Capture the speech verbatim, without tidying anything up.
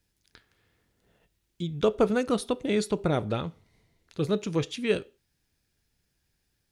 I do pewnego stopnia jest to prawda. To znaczy właściwie